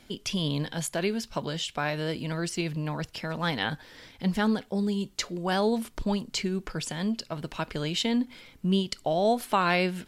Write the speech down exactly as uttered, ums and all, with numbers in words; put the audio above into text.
eighteen, a study was published by the University of North Carolina and found that only twelve point two percent of the population meet all five